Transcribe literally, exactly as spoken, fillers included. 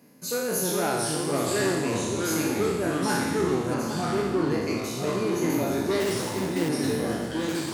Zona cerrada, realmente, más de experiencias familiares.